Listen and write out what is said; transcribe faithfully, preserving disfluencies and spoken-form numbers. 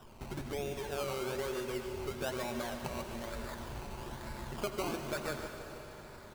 the gold oil or whatever they put back on that. It's up on, I guess.